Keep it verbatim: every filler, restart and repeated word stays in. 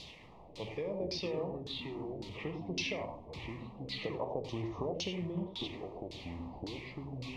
Okay, I think so. Crystal sharp. That offered refreshing meat.